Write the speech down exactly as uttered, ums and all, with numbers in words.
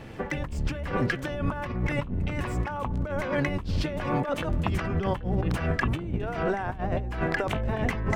It's strange, they might think it's a burning shame, but the people don't realize the pain.